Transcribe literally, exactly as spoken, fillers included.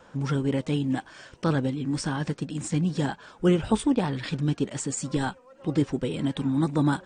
مجاورتين طلبا للمساعدة الإنسانية وللحصول على الخدمات الأساسية. تضيف بيانات المنظمة